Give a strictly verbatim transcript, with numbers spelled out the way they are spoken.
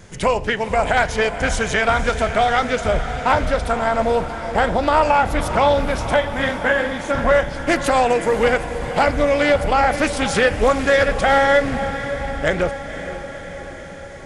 You've told people about that's it, this is it, I'm just a dog, I'm just a, I'm just an animal, and when my life is gone, just take me and bury me somewhere, it's all over with. I'm gonna live life, this is it, one day at a time, and the